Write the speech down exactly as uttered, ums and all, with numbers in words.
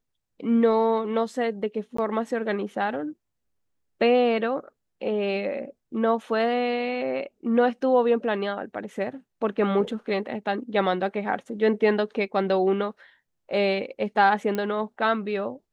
No, no sé de qué forma se organizaron, pero eh, no fue, no estuvo bien planeado al parecer, porque muchos clientes están llamando a quejarse. Yo entiendo que cuando uno eh, está haciendo nuevos cambios